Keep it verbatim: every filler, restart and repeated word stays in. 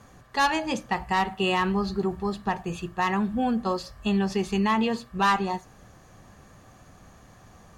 Cabe destacar que ambos grupos participaron juntos en los escenarios varias